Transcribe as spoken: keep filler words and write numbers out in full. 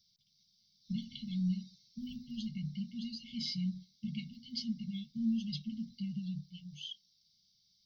Normalment, un impost d'aquest tipus és eficient perquè pot incentivar un ús més productiu dels actius.